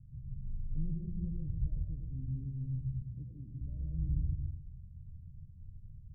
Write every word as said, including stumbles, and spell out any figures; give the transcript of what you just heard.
And this is what the special for you. This is